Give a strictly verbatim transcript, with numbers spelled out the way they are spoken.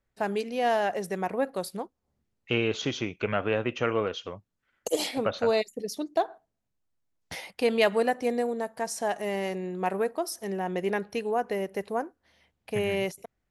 familia es de Marruecos, ¿no? Eh, sí, sí, que me habías dicho algo de eso. ¿Qué pasa? Pues resulta que mi abuela tiene una casa en Marruecos, en la Medina Antigua de Tetuán, Ujú. que está